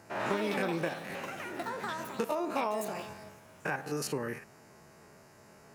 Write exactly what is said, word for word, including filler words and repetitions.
When are you coming back? The phone call. The phone call. Back to the story.